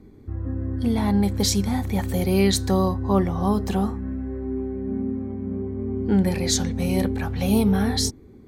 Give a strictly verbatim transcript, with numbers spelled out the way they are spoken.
la necesidad de hacer esto o lo otro, de resolver problemas